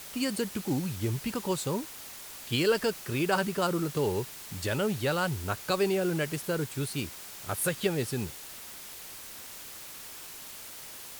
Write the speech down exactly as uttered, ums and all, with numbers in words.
భారతీయ జట్టుకు ఎంపిక కోసం కీలక క్రీడాధికారులతో జనం ఎలా నక్కవినయాలు నటిస్తారో చూసి అసహ్యం వేసింది.